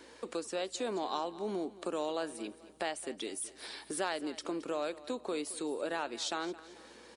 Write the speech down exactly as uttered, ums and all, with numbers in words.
Posvećujemo albumu Prolazi, Passages, zajedničkom projektu koji su Ravi Shankar,